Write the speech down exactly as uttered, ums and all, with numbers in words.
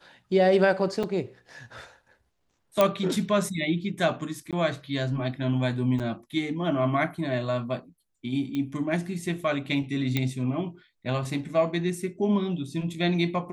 E aí vai acontecer o quê? Só que, tipo assim, aí que tá, por isso que eu acho que as máquinas não vai dominar, porque, mano, a máquina, ela vai, e, e por mais que você fale que é inteligência ou não, ela sempre vai obedecer comando, se não tiver ninguém para